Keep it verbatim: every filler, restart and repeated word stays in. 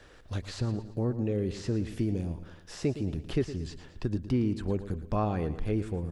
like some ordinary silly female sinking to kisses, to the deeds one could buy and pay for.